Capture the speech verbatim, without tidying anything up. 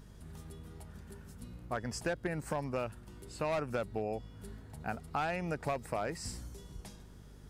I can step in from the side of that ball and aim the club face